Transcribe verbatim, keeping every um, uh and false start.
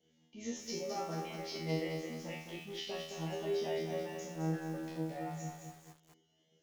Dieses Thema war Mädchenmodell, Gegenstand zahlreicher internationaler Kontroversen.